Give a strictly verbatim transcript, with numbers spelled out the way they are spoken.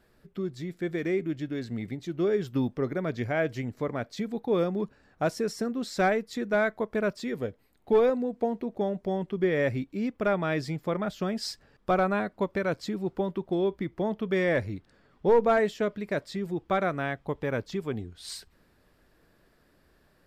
de fevereiro de dois mil e vinte e dois, do programa de rádio informativo Coamo, acessando o site da cooperativa, coamo ponto com ponto br. E para mais informações, paraná cooperativo ponto coop ponto br ou baixe o aplicativo Paraná Cooperativa News.